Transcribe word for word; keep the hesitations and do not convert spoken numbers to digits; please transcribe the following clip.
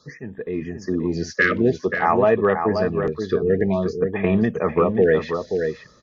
agency was established with allied representatives to organize the payment of reparations.